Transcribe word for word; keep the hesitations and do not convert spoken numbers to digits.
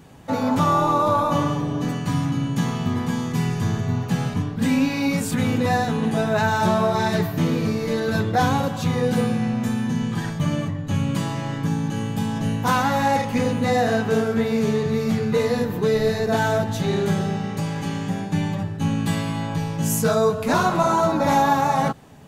Please remember how I feel about you. I could never really live without you. So come on back.